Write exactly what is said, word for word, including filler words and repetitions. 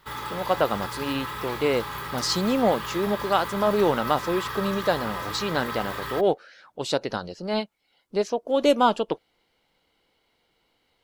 その方がまあツイートで、まあ、詩にも注目が集まるような、まあそういう仕組みみたいなのが欲しいなみたいなことをおっしゃってたんですね。で、そこでまあちょっと